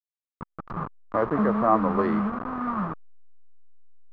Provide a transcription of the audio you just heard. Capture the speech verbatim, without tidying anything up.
I think I found the lead.